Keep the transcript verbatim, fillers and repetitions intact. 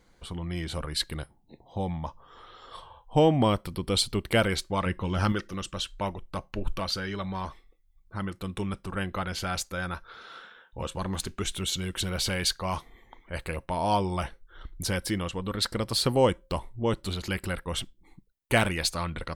se on ollut niin iso riskinen homma. Homma, että tu, tässä tuut kärjestä varikolle. Hamilton olisi päässyt paukuttaa puhtaaseen ilmaan. Hamilton tunnettu renkaiden säästäjänä. Olisi varmasti pystynyt sinne yksi neljä seitsemän, ehkä jopa alle. Se, että siinä olisi voitu riskerata se voitto. Voitto, että Leclerc olisi kärjestä undercutannut